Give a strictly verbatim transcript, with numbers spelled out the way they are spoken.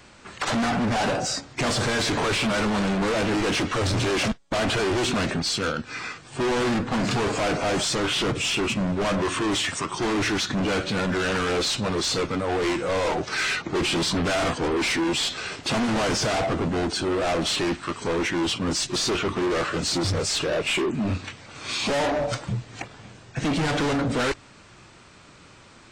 not Nevada's. Counsel, can I ask you a question? I don't want to, I didn't get your presentation. I'll tell you, here's my concern. four point four five five subsection one refers to foreclosures conducted under N R S one oh seven oh eight oh, which is Nevada foreclosures. Tell me why it's applicable to out-of-state foreclosures when it specifically references that statute. Well, I think you have to look very